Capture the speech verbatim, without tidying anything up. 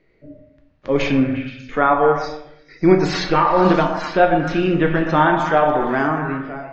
ocean travels. He went to Scotland about seventeen different times, traveled around the entire